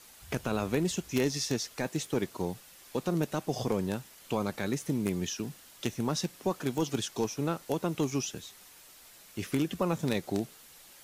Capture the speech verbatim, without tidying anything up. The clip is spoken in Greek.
Καταλαβαίνεις ότι έζησες κάτι ιστορικό όταν μετά από χρόνια το ανακαλείς στη μνήμη σου και θυμάσαι πού ακριβώς βρισκόσουνα όταν το ζούσες. Οι φίλοι του Παναθηναϊκού